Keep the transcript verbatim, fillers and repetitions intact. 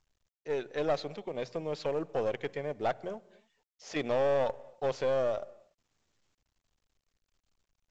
el, el asunto con esto no es solo el poder que tiene Blackmail, sino, o sea,